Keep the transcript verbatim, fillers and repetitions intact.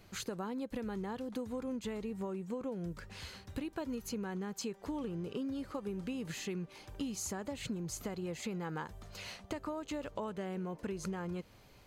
Poštovanje prema narodu Vurundjeri Voi Wurrung, pripadnicima nacije Kulin i njihovim bivšim i sadašnjim starješinama. Također odajemo priznanje